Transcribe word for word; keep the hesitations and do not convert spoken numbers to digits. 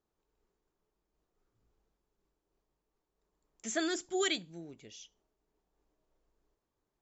ты со мной спорить будешь